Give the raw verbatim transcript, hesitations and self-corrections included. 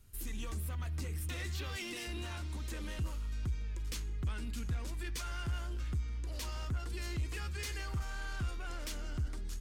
Silionsa matext echo inena kutemenwa bantu da uvipanga wabavye hivyo vine waba